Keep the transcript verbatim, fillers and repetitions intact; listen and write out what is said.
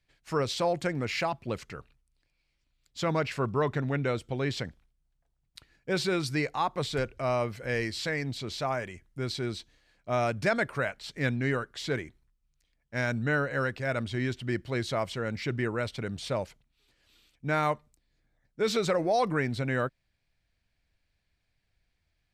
for assaulting the shoplifter. So much for broken windows policing. This is the opposite of a sane society. This is uh, Democrats in New York City and Mayor Eric Adams, who used to be a police officer and should be arrested himself. Now, this is at a Walgreens in New York.